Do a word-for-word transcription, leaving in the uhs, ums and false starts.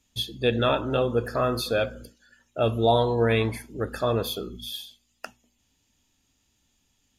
did not know the concept of long-range reconnaissance.